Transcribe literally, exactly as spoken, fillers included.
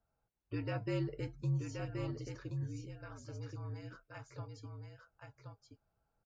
Le label est initialement distribué par sa maison mère Atlantic.